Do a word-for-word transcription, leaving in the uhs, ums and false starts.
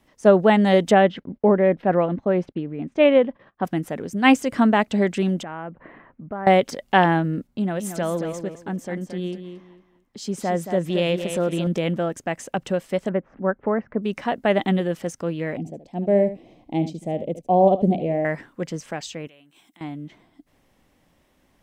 So when the judge ordered federal employees to be reinstated, Huffman said it was nice to come back to her dream job, but, um, you know, it's you know, still, still laced with uncertainty. uncertainty. She says she the V A, the V A facility in Danville expects up to a fifth of its workforce could be cut by the end of the fiscal year in September. And she said it's all up in the air, which is frustrating. And